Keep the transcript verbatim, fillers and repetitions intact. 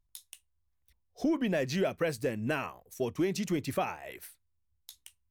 Who be Nigeria president now for twenty twenty-five?